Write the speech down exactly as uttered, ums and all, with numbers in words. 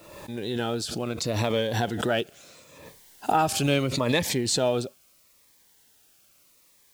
You know, I just wanted to have a have a great afternoon with my nephew, so I was